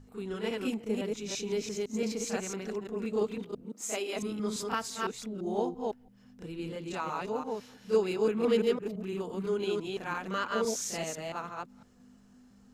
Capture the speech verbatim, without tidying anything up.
Qui non è che interagisci necessariamente col pubblico, tu sei in uno spazio tuo, privilegiato, dove il momento pubblico non entra ma osserva.